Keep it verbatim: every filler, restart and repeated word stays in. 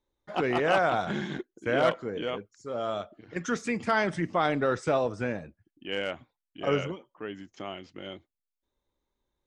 Yeah, exactly. Yep, yep. It's uh, interesting times we find ourselves in. Yeah, yeah, was, crazy times, man.